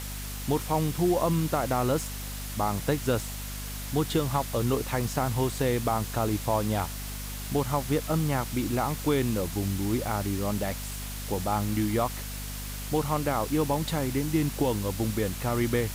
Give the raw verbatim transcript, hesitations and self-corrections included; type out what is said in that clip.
một phòng thu âm tại Dallas, bang Texas, một trường học ở nội thành San Jose, bang California, một học viện âm nhạc bị lãng quên ở vùng núi Adirondacks của bang New York, một hòn đảo yêu bóng chày đến điên cuồng ở vùng biển Caribe,